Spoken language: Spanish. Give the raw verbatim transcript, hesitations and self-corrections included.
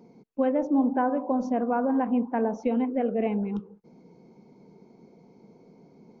Fue desmontado y conservado en las instalaciones del gremio.